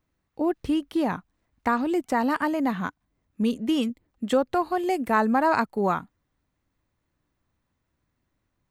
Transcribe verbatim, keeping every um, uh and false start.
ᱳ ᱴᱷᱤᱠ ᱜᱮᱭᱟ ᱛᱟᱦᱞᱮ ᱪᱟᱞᱟᱜ ᱟᱞᱮ ᱱᱟᱦᱟᱜ ᱾ᱢᱤᱫ ᱫᱤᱱ ᱡᱚᱛᱚ ᱦᱚᱲ ᱞᱮ ᱜᱟᱞᱢᱟᱨᱟᱣ ᱟᱠᱚᱣᱟ ᱾